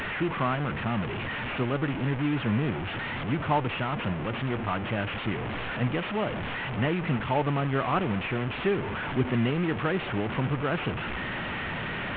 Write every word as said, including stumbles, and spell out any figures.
true crime or comedy, celebrity interviews or news, you call the shots on what's in your podcast too. And guess what? Now you can call them on your auto insurance too with the Name Your Price tool from Progressive.